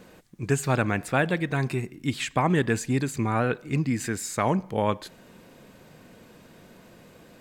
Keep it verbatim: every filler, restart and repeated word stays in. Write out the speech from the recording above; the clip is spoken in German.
Das war dann mein zweiter Gedanke. Ich spare mir das jedes Mal in dieses Soundboard